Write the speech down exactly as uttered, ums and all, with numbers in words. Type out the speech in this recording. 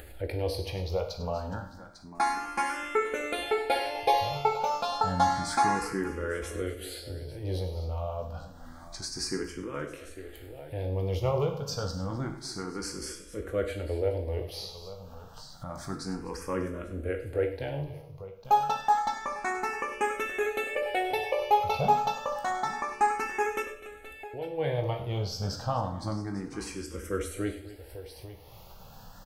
I can also change that to minor. That to minor. And you can scroll through your various loops using the knob just to see what you like. See what you like. And when there's no loop, it says no loop. So this is a collection of eleven loops. eleven loops. Uh, for example, Foggy Mountain breakdown. Breakdown. Okay. One way I might use these columns, I'm going to just use the first three. The first three.